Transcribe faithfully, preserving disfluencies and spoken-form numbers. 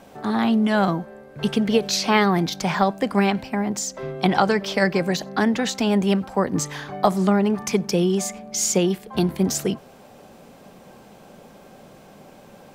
I know it can be a challenge to help the grandparents and other caregivers understand the importance of learning today's safe infant sleep